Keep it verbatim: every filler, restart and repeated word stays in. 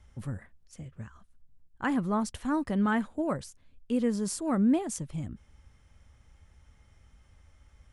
"Over," said Ralph. "I have lost Falcon, my horse. It is a sore mess of him."